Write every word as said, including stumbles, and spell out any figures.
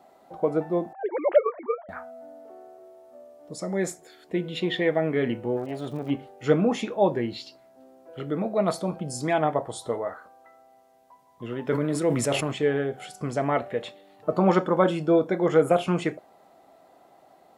Chodzę do... To samo jest w tej dzisiejszej Ewangelii, bo Jezus mówi, że musi odejść, żeby mogła nastąpić zmiana w apostołach. Jeżeli tego nie zrobi, zaczną się wszystkim zamartwiać. A to może prowadzić do tego, że zaczną się